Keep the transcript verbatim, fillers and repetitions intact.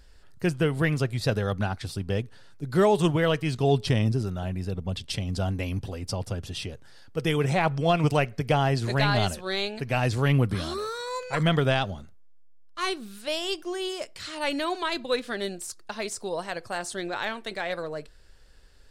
Because the rings, like you said, they're obnoxiously big. The girls would wear like these gold chains. As the nineties, they had a bunch of chains on, nameplates, all types of shit. But they would have one with like the guy's the ring guy's on it. Ring? The guy's ring would be on um, it. I remember that one. I vaguely, God, I know my boyfriend in high school had a class ring, but I don't think I ever like